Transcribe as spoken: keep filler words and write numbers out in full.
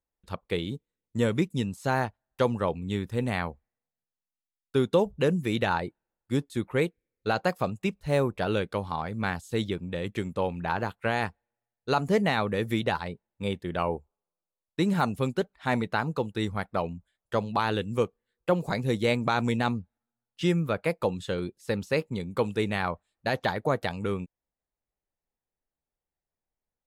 thập kỷ nhờ biết nhìn xa, trông rộng như thế nào. Từ tốt đến vĩ đại, Good to Great là tác phẩm tiếp theo trả lời câu hỏi mà Xây dựng để trường tồn đã đặt ra. Làm thế nào để vĩ đại ngay từ đầu? Tiến hành phân tích hai mươi tám công ty hoạt động trong ba lĩnh vực trong khoảng thời gian ba mươi năm, Jim và các cộng sự xem xét những công ty nào đã trải qua chặng đường